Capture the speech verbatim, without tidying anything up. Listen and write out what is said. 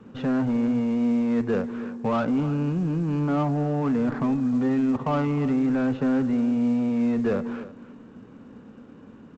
شهيد وإنه لحب الخير لشديد